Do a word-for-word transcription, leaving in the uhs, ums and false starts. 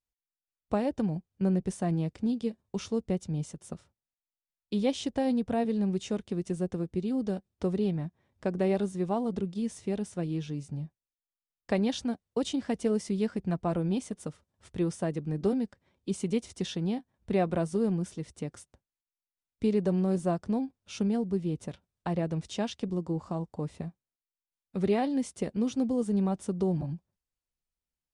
Поэтому на написание книги ушло пять месяцев. И я считаю неправильным вычеркивать из этого периода то время, когда я развивала другие сферы своей жизни. Конечно, очень хотелось уехать на пару месяцев в приусадебный домик и сидеть в тишине, преобразуя мысли в текст. Передо мной за окном шумел бы ветер, а рядом в чашке благоухал кофе. В реальности нужно было заниматься домом,